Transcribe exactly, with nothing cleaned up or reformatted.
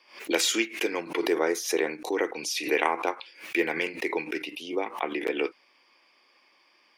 La suite non poteva essere ancora considerata pienamente competitiva a livello